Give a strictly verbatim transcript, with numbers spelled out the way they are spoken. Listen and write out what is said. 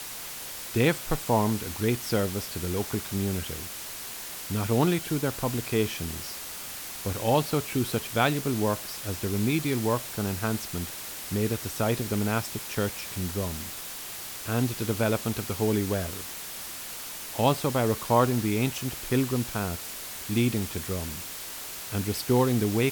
They have performed a great service to the local community, not only through their publications, but also through such valuable works as the remedial work and enhancement made at the site of the monastic church in Drum, and the development of the Holy Well, also by recording the ancient pilgrim path leading to Drum, and restoring the Wake